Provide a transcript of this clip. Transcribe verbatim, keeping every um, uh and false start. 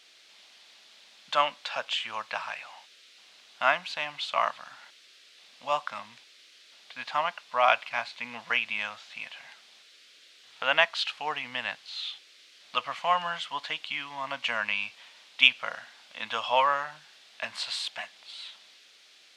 Don't touch your dial. I'm Sam Sarver. Welcome to the Atomic Broadcasting Radio Theater. For the next forty minutes, the performers will take you on a journey deeper into horror and suspense.